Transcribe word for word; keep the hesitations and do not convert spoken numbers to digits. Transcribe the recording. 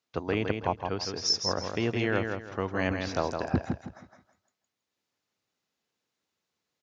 delayed apoptosis, or a failure of programmed cell death.